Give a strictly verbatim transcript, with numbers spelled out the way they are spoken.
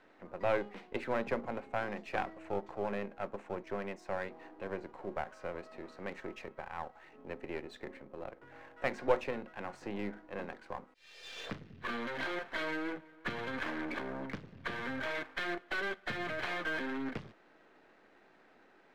below. If you want to jump on the phone and chat before calling, uh, before joining, sorry, there is a callback service too, so make sure you check that out in the video description below. Thanks for watching, and I'll see you in the next one.